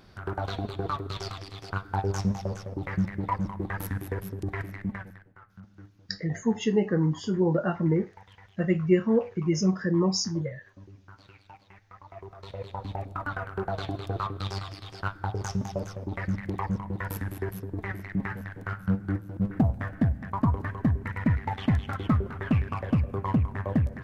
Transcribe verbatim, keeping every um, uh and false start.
Elle fonctionnait comme une seconde armée avec des rangs et des entraînements similaires.